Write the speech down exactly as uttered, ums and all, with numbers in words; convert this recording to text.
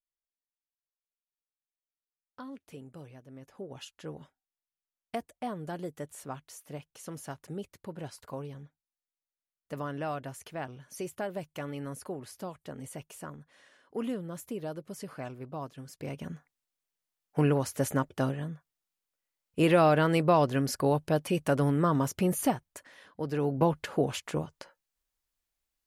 Allting började med ett hårstrå. Ett enda litet svart streck som satt mitt på bröstkorgen. Det var en lördagskväll, sista veckan innan skolstarten i sexan, och Luna stirrade på sig själv i badrumsspegeln. Hon låste snabbt dörren. I röran i badrumsskåpet hittade hon mammas pincett och drog bort hårstrået.